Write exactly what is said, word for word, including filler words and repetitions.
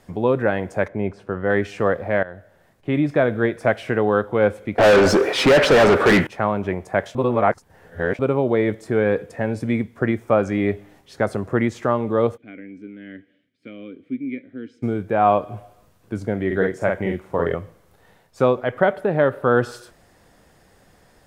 blow drying techniques for very short hair. Katie's got a great texture to work with because she actually has a pretty challenging texture. A bit of a wave to it, tends to be pretty fuzzy. She's got some pretty strong growth patterns in there. So if we can get her smoothed out, this is going to be a great technique for you. So I prepped the hair first.